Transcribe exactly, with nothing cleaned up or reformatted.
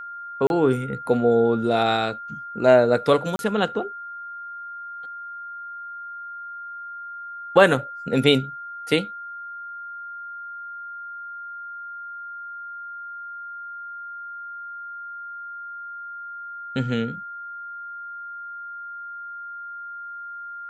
Uy, como la, la, la actual, ¿cómo se llama la actual? Bueno, en fin, ¿sí? Ujú.